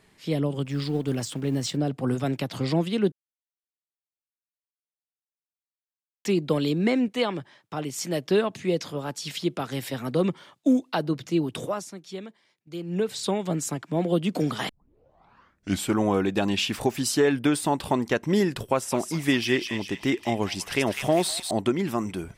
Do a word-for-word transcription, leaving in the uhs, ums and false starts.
À l'ordre du jour de l'Assemblée nationale pour le vingt-quatre janvier, le dans les mêmes termes par les sénateurs, puis être ratifié par référendum ou adopté aux trois cinquièmes des neuf cent vingt-cinq membres du Congrès. Et selon les derniers chiffres officiels, deux cent trente-quatre mille trois cents I V G ont été enregistrés en France en deux mille vingt-deux.